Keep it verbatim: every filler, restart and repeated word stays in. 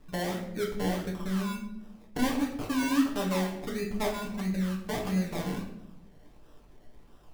Board is one of the clean, one of the clean colors to be public companies for Amazon.